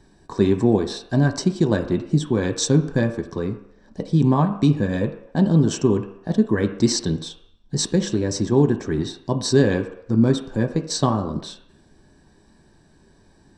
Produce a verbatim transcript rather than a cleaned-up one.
clear voice, and articulated his words so perfectly that he might be heard and understood at a great distance, especially as his auditories observed the most perfect silence.